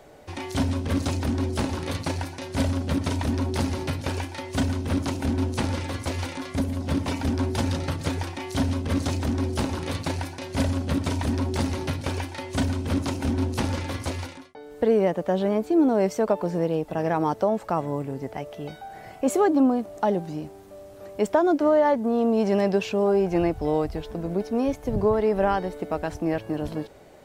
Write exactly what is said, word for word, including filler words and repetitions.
Привет, это Женя Тимонова и «Все как у зверей», программа о том, в кого люди такие. И сегодня мы о любви. «И станут двое одним, единой душой, единой плотью, чтобы быть вместе в горе и в радости, пока смерть не разлучит».